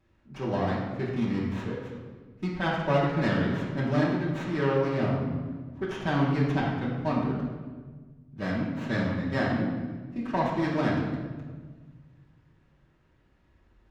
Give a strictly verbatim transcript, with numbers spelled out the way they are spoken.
July fifteen eighty-six. He passed by the Canaries and landed in Sierra Leone, which town he attacked and plundered. Then, sailing again, he crossed the Atlantic.